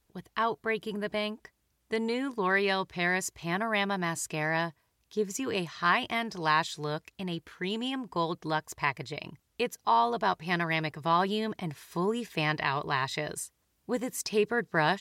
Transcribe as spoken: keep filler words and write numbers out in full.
without breaking the bank. The new L'Oreal Paris Panorama Mascara gives you a high-end lash look in a premium gold luxe packaging. It's all about panoramic volume and fully fanned-out lashes. With its tapered brush,